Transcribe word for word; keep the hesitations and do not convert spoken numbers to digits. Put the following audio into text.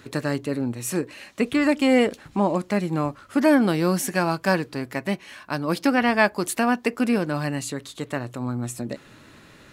いただいてるんです。できるだけもうお二人の普段の様子がわかるというかね、あのお人柄がこう伝わってくるようなお話を聞けたらと思いますので。